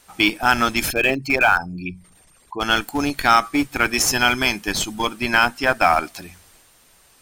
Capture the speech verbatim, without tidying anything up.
I capi hanno differenti ranghi, con alcuni capi tradizionalmente subordinati ad altri.